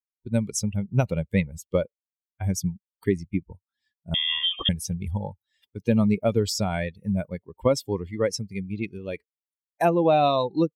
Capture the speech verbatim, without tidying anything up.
with them, but sometimes, not that I'm famous, but I have some crazy people uh, trying to send me whole. But then on the other side, in that like request folder, if you write something immediately like, LOL, look,